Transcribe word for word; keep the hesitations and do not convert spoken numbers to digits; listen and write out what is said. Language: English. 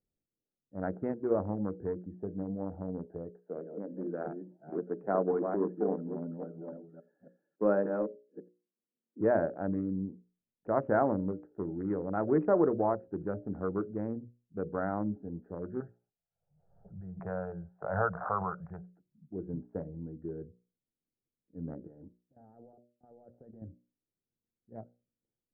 And I can't do a homer pick. You said no more homer picks, so I can't do that with the Cowboys who are four and one. But yeah, I mean, Josh Allen looks surreal, and I wish I would have watched the Justin Herbert game, the Browns and Chargers, because I heard Herbert just was insanely good in that game. Yeah, I watched, I watched that game. Yeah.